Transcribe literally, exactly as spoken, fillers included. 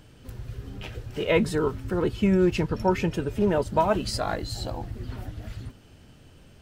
The eggs are fairly huge in proportion to the female's body size, so